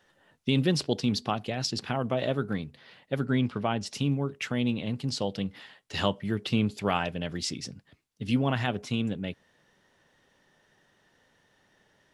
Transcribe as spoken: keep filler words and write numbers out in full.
The Invincible Teams podcast is powered by Evergreen. Evergreen provides teamwork, training, and consulting to help your team thrive in every season. If you want to have a team that makes